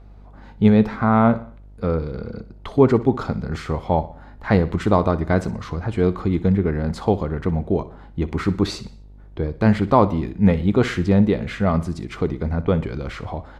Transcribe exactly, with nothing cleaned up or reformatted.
因为他呃拖着不肯的时候，他也不知道到底该怎么说，他觉得可以跟这个人凑合着这么过也不是不行，对，但是到底哪一个时间点是让自己彻底跟他断绝的时候，